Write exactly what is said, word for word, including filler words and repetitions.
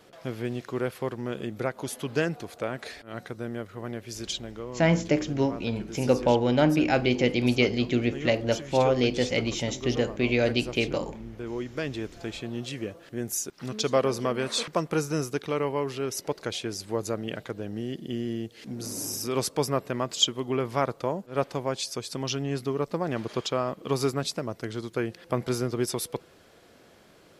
w wyniku reformy i braku studentów, tak? Akademia Wychowania Fizycznego. Science textbook in Singapore will not be updated immediately to reflect the four latest additions to the periodic table. Było i będzie, tutaj się nie dziwię, więc no, trzeba rozmawiać. Pan prezydent zdeklarował, że spotka się z władzami Akademii i z, rozpozna temat, czy w ogóle warto ratować coś, co może nie jest do uratowania, bo to trzeba rozeznać temat. Także tutaj pan prezydent obiecał spotkanie.